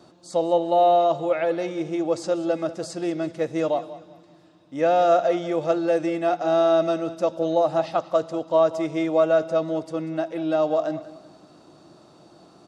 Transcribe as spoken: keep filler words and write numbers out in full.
صلى الله عليه وسلم تسليما كثيرا. يا أيها الذين آمنوا اتقوا الله حق تقاته ولا تموتن إلا وأنتم